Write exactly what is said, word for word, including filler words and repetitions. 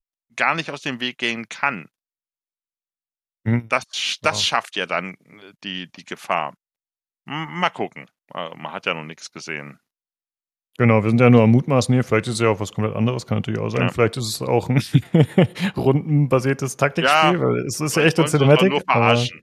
gar nicht aus dem Weg gehen kann. Hm. Das, das ja. schafft ja dann die, die Gefahr. Mal gucken. Man hat ja noch nichts gesehen. Genau, wir sind ja nur am Mutmaßen hier. Vielleicht ist es ja auch was komplett anderes, kann natürlich auch sein. Ja. Vielleicht ist es auch ein rundenbasiertes Taktikspiel, ja, weil es ist ja echt eine Cinematic. Nur verarschen.